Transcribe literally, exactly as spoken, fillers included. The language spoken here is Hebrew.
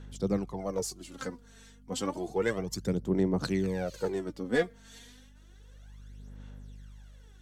השתדלנו כמובן לעשות בשבילכם מה שאנחנו יכולים, ולהוציא את הנתונים הכי עדכניים וטובים.